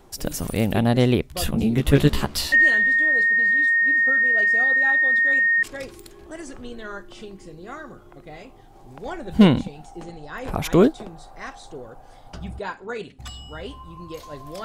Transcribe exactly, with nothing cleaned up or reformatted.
Ist das auch irgendeiner, der lebt und ihn getötet hat? You've heard me like say, "Oh, the iPhone's great, it's great." What does it mean there aren't chinks in the armor? Okay, one of the big hm. chinks is in the iTunes App Store. You've got ratings, right? You can get like one.